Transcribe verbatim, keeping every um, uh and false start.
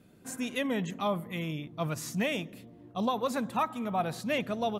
It's the image of a, of a snake. Allah wasn't talking about a snake. Allah was